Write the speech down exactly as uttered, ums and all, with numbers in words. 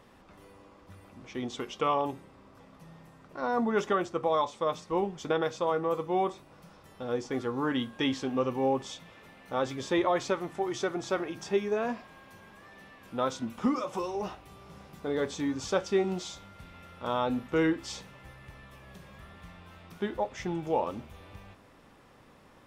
Machine switched on. And we'll just go into the BIOS first of all. It's an M S I motherboard. Uh, these things are really decent motherboards. As you can see, i seven forty-seven seventy T there. Nice and powerful. I'm going to go to the settings and boot. Boot option one.